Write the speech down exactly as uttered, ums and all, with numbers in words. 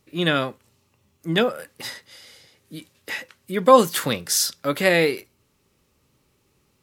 you know, no, you're both twinks, okay?